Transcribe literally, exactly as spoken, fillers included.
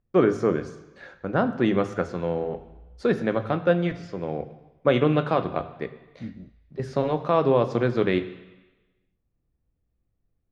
そうですそうです。まあ、なんと言いますか、その、そうですね、まあ、簡単に言うと、その、まあ、いろんなカードがあって、うんで、そのカードはそれぞれ